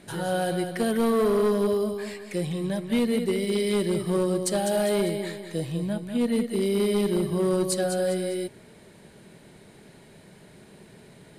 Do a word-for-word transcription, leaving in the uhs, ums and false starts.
इंतजार करो कहीं ना फिर देर हो जाए, कहीं ना फिर देर हो जाए।